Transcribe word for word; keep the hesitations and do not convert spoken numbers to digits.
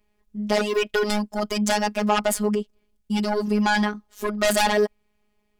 ದಯವಿಟ್ಟು ನೀವು ಕೂತಿದ್ದ ಜಾಗಕ್ಕೆ ವಾಪಸ್ ಹೋಗಿ. ಇದು ವಿಮಾನ, ಫುಡ್ ಬಜಾರ್ ಅಲ್ಲ.